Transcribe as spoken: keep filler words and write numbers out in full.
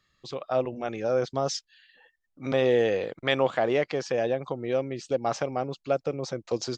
a la humanidad. Es más, me, me enojaría que se hayan comido a mis demás hermanos plátanos, entonces